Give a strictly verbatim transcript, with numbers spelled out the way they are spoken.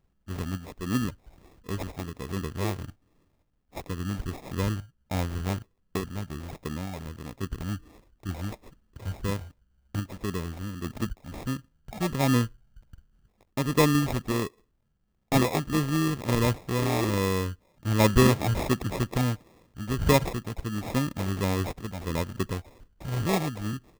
désormais disponible. Euh, j'ai eu l'occasion de voir euh, dans de nombreux festivals environ tellement de justement la volonté pour nous de juste refaire un petit peu d'origine de groupes qui sont programmés. En tout cas, nous, c'était alors un plaisir à la fois euh, un labeur à sept et sept ans de faire cette introduction. On les a enregistrés dans un laps de temps aujourd'hui.